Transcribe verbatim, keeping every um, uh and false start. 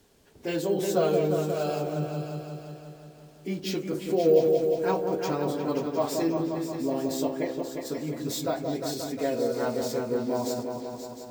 There's also um, each of the four output channels have got a bus-in line socket, so you can stack mixers together and have a separate master.